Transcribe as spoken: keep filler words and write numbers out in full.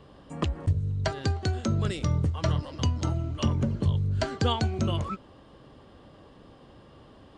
Money. Nom nom nom nom nom nom nom.